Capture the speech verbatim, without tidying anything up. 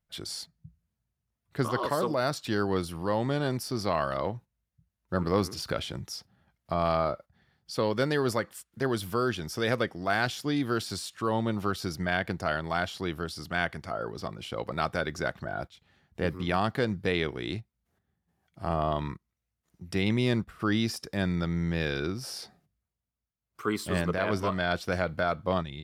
matches. Because oh, the card so... last year was Roman and Cesaro. Remember mm-hmm. those discussions? Uh, so then there was like there was versions. So they had like Lashley versus Strowman versus McIntyre, and Lashley versus McIntyre was on the show, but not that exact match. They had mm-hmm. Bianca and Bayley, um, Damian Priest and The Miz. Priest was and the that was one. The match that had Bad Bunny.